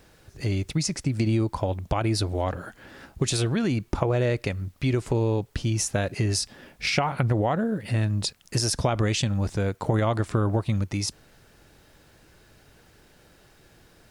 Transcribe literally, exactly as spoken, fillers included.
a three sixty video called Bodies of Water, which is a really poetic and beautiful piece that is shot underwater and is this collaboration with a choreographer working with these